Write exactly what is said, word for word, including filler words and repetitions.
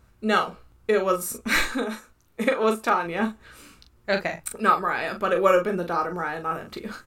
No, it was it was Tanya. Okay. Not Mariah, but it would have been the daughter Mariah, not M T U.